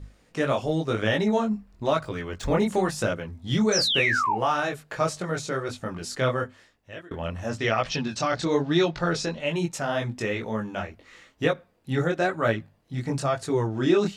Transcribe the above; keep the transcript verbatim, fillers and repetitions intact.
Get a hold of anyone? Luckily, with twenty-four seven U S based live customer service from Discover, everyone has the option to talk to a real person anytime, day or night. Yep, you heard that right. You can talk to a real